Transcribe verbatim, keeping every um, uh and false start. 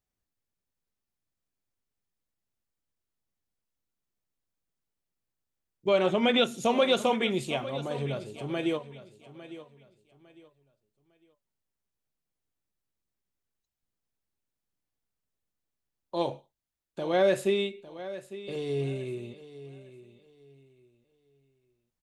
Bueno, son medios, son medios zombies iniciados, vamos a decirlo así. Son medio. Oh, te voy a decir. Te voy a decir. eh,